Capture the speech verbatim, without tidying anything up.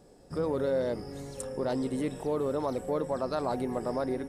ஒரு ஒரு அஞ்சு டிஜிட் கோடு வரும். அந்த கோடு போட்டால் தான் லாகின் பண்ணுற மாதிரி இருக்கும்.